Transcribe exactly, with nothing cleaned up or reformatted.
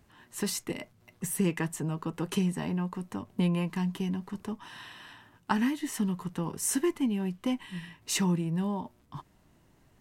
そして生活のこと、経済のこと、人間関係のこと、あらゆるそのことを全てにおいて勝利の